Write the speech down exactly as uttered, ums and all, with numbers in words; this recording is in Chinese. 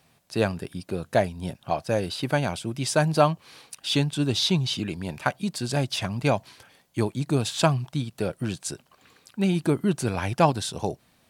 这样的一个概念。好，在西番雅书第三章先知的信息里面，他一直在强调有一个上帝的日子，那一个日子来到的时候，